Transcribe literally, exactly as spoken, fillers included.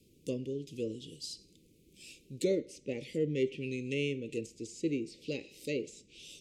bumbled villages. Goats bat her matronly name against the city's flat face,